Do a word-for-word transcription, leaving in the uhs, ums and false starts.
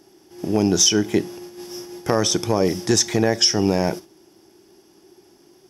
when the circuit power supply disconnects from that,